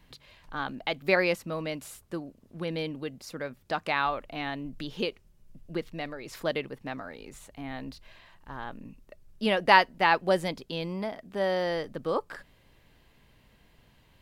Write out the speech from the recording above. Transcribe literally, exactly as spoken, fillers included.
Um, at various moments, the women would sort of duck out and be hit with memories, flooded with memories. And, um, you know, that that wasn't in the the book.